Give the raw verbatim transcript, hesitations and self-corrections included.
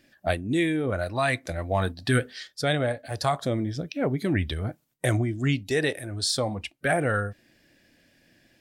I knew and I liked and I wanted to do it. So anyway, I talked to him and he's like, yeah, we can redo it. And we redid it and it was so much better.